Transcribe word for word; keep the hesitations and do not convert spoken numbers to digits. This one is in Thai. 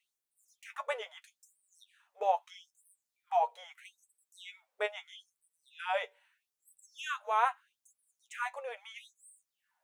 แกก็เป็นอย่างนี้ทุกบอกกี่บอกกี่ครั้งเป็นอย่างนี้เลยยากวะชายคนอื่นมี